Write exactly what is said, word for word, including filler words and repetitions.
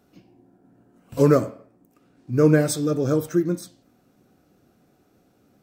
Oh no, no NASA level health treatments?